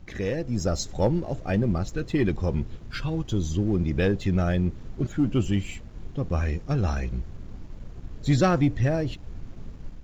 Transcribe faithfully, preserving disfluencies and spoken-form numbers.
Krähe, saß fromm auf einem Mast der Telekom, schaute so in die Welt hinein und fühlte sich dabei allein. Sie sah, wie Pärchen